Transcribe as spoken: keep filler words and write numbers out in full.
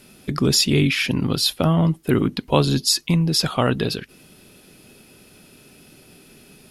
The glaciation was found through deposits in the Sahara Desert.